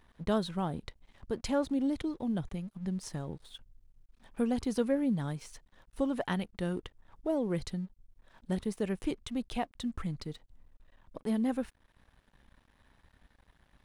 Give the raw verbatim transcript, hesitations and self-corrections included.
does write, but tells me little or nothing of themselves. Her letters are very nice, full of anecdote, well written, letters that are fit to be kept and printed, but they are never